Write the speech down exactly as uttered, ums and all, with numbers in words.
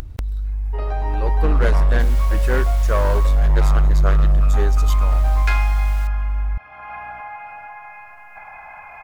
Local resident Richard Charles Anderson decided to chase the storm.